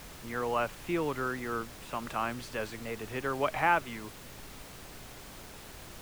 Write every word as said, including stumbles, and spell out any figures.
your left fielder, your sometimes designated hitter, what have you.